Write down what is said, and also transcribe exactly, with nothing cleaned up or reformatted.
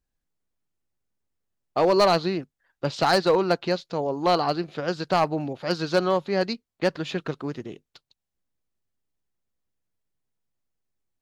اه والله العظيم. بس عايز اقول لك يا اسطى، والله العظيم في عز تعب امه وفي عز الزنقه اللي هو فيها دي، جات له الشركه الكويتي دي.